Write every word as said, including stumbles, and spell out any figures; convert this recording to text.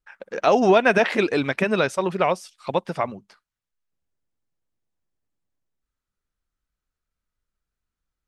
او وانا داخل المكان اللي هيصلوا فيه العصر خبطت في عمود.